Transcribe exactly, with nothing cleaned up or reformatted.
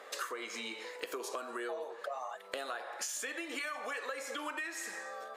crazy. It feels unreal. Oh God. And like sitting here with Lacey doing this,